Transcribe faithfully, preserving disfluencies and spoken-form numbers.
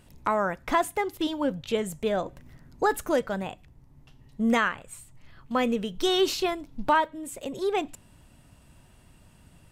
our custom theme we've just built. Let's click on it. Nice. My navigation, buttons, and even